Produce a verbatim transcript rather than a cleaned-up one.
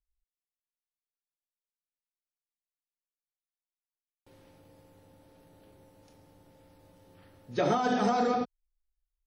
जहां जहां